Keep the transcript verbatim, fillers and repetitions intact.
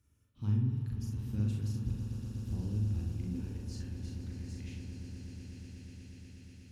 Heimlich was the first responder, followed by the United States Inquisition.